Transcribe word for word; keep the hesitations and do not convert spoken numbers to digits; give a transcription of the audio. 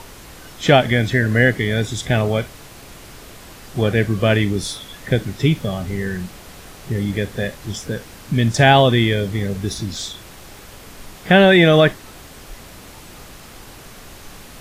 shotguns here in America. You know, this is kind of what what everybody was cutting their teeth on here, and you know, you get that just that mentality of, you know, this is kind of, you know, like